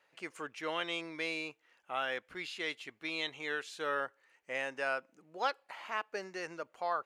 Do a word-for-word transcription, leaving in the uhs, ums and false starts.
Thank you for joining me. I appreciate you being here, sir. And uh, what happened in the park